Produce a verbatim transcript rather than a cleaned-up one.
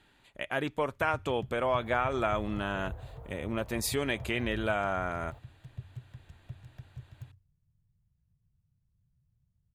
Eh, ha riportato però a galla una, eh, una tensione che nella